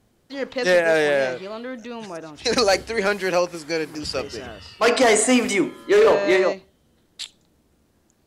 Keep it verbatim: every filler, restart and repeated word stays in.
Your pissed yeah, yeah, yeah. Heal under Doom, why don't you? Like three hundred health is gonna do something. Mikey, I saved you. Yo, yo, yo, yo.